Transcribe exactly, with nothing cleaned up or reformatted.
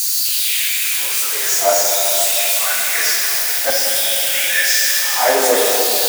What's the biggest lesson you learned in business through this? I learned